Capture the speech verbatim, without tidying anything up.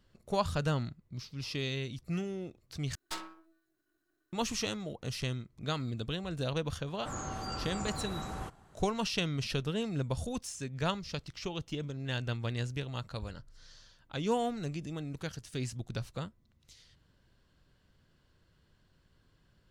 כוח אדם, בשביל שיתנו תמיכה. משהו שהם, שהם גם מדברים על זה הרבה בחברה, שהם בעצם, כל מה שהם משדרים לבחוץ, זה גם שהתקשורת תהיה בין בני אדם, ואני אסביר מה הכוונה. היום, נגיד אם אני לוקח את פייסבוק דווקא,